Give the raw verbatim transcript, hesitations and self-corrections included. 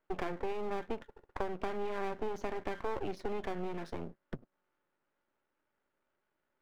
kalteengatik konpainia bati ezarritako isunik handiena zen.